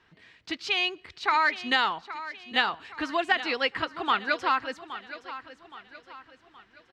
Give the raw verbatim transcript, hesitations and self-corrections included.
Cha-chink, charge, Cha-chink, no. Charge, no. Because what does that no. do? Like, come on, real talk. Let's come on, real talk. Let's come on, real talk. Let's come on, real talk.